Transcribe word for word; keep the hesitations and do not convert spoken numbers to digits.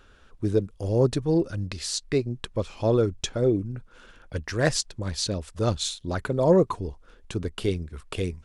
with an audible and distinct but hollow tone, addressed myself thus like an oracle to the King of Kings.